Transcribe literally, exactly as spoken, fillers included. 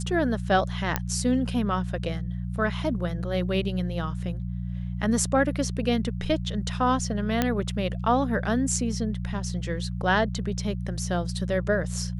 The and the felt hat soon came off again, for a headwind lay waiting in the offing, and the Spartacus began to pitch and toss in a manner which made all her unseasoned passengers glad to betake themselves to their berths.